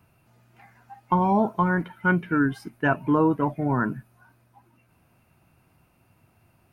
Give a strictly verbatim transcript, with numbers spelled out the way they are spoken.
All aren't hunters that blow the horn.